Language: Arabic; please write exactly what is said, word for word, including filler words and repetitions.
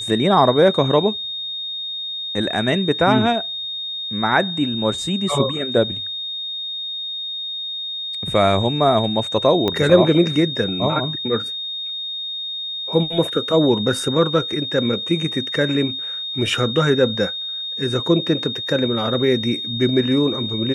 منزلين عربية كهرباء، الأمان امم. بتاعها معدي المرسيدس وبي اه. ام دبليو. فهم هم في تطور كلام بصراحة. جميل جدا اه اه. معدي المرسى. هم في تطور، بس برضك انت لما بتيجي تتكلم مش هتضاهي ده بده. اذا كنت انت بتتكلم العربية دي بمليون او بمليون